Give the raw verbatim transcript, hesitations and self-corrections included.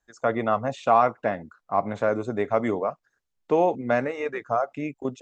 जिसका कि नाम है शार्क टैंक। आपने शायद उसे देखा भी होगा। तो मैंने ये देखा कि कुछ